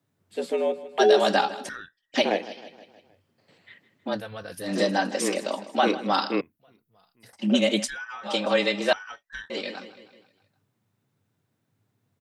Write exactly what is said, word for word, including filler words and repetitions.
じゃあそのまだまだはい、はい、まだまだ全然なんですけど、うん、まあまあ、うん、にねんいちワーキングホリデービザっていうような